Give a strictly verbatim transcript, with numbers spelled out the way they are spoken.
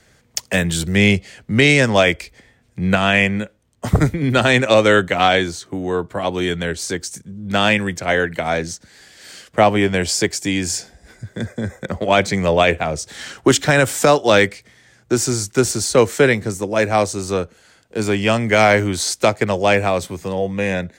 And just me, me and like nine, nine other guys who were probably in their sixties, nine retired guys, probably in their sixties, watching The Lighthouse, which kind of felt like this is this is so fitting because The Lighthouse is a is a young guy who's stuck in a lighthouse with an old man,